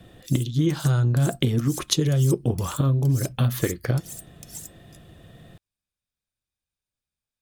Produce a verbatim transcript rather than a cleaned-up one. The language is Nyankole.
niryo ihanga eririkukirayo obuhango omuri Africa